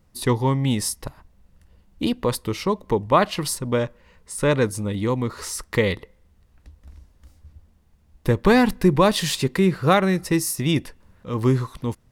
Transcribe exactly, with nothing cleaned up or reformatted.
цього міста. І пастушок побачив себе серед знайомих скель. «Тепер ти бачиш, який гарний цей світ!» – вигукнув